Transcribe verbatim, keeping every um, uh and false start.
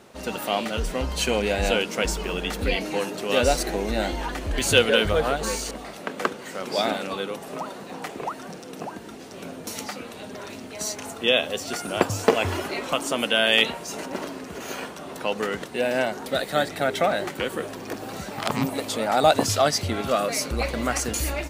to the farm that it's from. Sure, yeah, yeah. So traceability is pretty important to us. Yeah, that's cool, yeah. We serve it over ice. Travel wow. down a little. Yeah, it's just nice. Like, hot summer day, cold brew. Yeah, yeah. Can I, can I try it? Go for it. I'm literally, I like this ice cube as well. It's like a massive